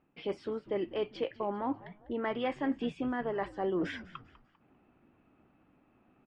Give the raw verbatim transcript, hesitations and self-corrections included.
Jesús del Ecce Homo y María Santísima de la Salud.